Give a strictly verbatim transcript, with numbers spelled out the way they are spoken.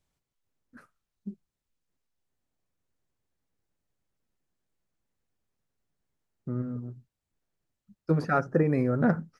हम्म। तुम शास्त्री नहीं हो ना?